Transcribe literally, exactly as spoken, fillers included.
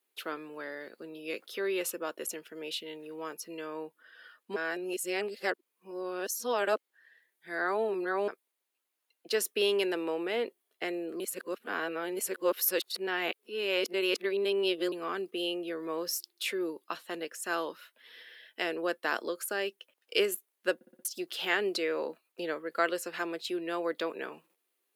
from where when you get curious about this information and you want to know more, just being in the moment and on being your most true, authentic self and what that looks like is the best you can do, you know, regardless of how much you know or don't know.